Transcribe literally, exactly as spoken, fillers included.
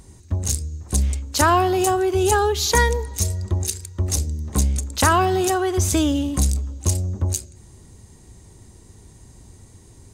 Charlie over the ocean, Charlie over the sea.